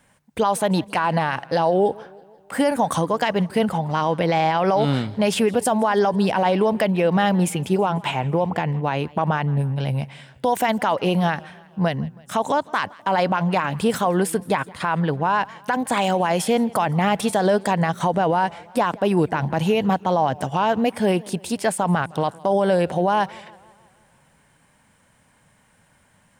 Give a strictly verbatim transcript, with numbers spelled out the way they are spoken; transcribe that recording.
เราสนิทกันอ่ะแล้วเพื่อนของเขาก็กลายเป็นเพื่อนของเราไปแล้วแล้วในชีวิตประจำวันเรามีอะไรร่วมกันเยอะมากมีสิ่งที่วางแผนร่วมกันไว้ประมาณนึงอะไรเงี้ยตัวแฟนเก่าเองอ่ะเหมือนเขาก็ตัดอะไรบางอย่างที่เขารู้สึกอยากทำหรือว่าตั้งใจเอาไว้เช่นก่อนหน้าที่จะเลิกกันนะเขาแบบว่าอยากไปอยู่ต่างประเทศมาตลอดแต่ว่าไม่เคยคิดที่จะสมัครลอตโต้เลยเพราะว่า